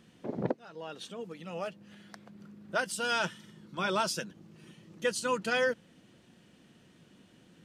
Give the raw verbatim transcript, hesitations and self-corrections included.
Not a lot of snow, but you know what? That's uh, my lesson. Get snow tired.